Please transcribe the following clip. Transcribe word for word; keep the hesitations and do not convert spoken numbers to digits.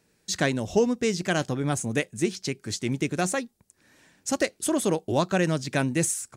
司会のホームページから飛べますので、ぜひチェックしてみてください。さて、そろそろお別れの時間です。